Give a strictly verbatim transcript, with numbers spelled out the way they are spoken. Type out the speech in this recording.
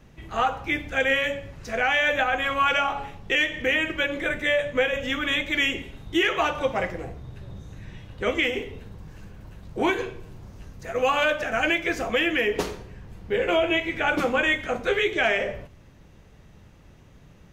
आपकी तरह चराया जाने वाला एक भेड़ बन करके मेरे जीवन है कि नहीं, ये बात को परखना है। क्योंकि उस चरवाहा चराने के समय में भेड़ होने के कारण हमारे कर्तव्य क्या है,